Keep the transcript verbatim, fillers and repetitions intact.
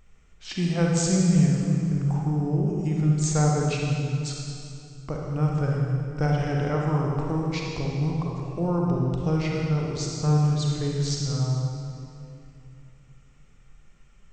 She had seen him in cruel, even savage deeds, but nothing that had ever approached the look of horrible pleasure that was on his face now.